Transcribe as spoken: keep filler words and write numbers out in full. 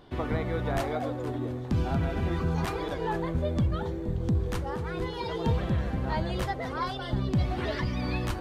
पकड़े के वो जाएगा तो छूट जाए। अनिल का